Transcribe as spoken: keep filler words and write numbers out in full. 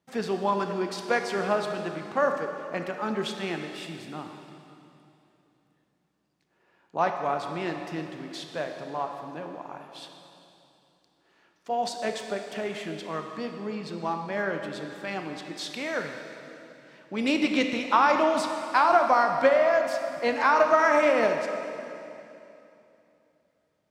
is a woman who expects her husband to be perfect and to understand that she's not. Likewise, men tend to expect a lot from their wives. False expectations are a big reason why marriages and families get scary. We need to get the idols out of our beds and out of our heads.